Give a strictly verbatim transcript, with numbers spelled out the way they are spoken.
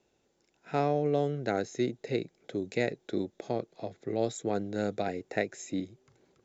how long does it take to get to Port of Lost Wonder by taxi